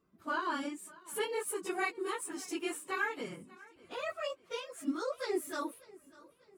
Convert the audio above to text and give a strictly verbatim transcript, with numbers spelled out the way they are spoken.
Plies, send us a direct message to get started. Everything's moving so